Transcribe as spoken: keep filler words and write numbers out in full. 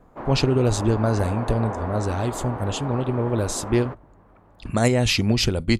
כמו שלא יודע להסביר מה זה האינטרנט ומה זה האייפון, אנשים גם לא יודעים לבוא ולהסביר מה היה השימוש של הביט